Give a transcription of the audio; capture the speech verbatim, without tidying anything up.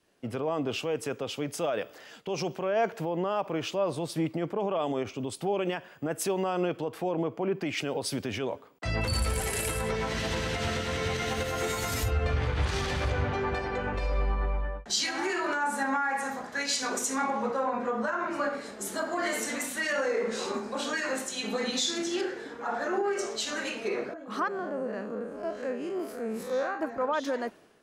Нідерланди, Швеція та Швейцарія. Тож у проект вона прийшла з освітньою програмою щодо створення національної платформи політичної освіти жінок. Жінки у нас займаються фактично усіма побутовими проблемами, знаходять собі сили, можливості і вирішують їх, а керують чоловіки. Ганна впроваджує